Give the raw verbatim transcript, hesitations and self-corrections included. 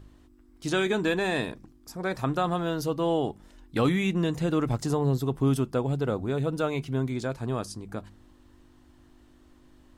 기자회견 내내 상당히 담담하면서도 여유 있는 태도를 박지성 선수가 보여줬다고 하더라고요. 현장에 김현기 기자가 다녀왔으니까.